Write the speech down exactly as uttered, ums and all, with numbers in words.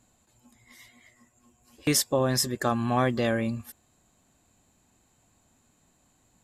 His poems became more daring.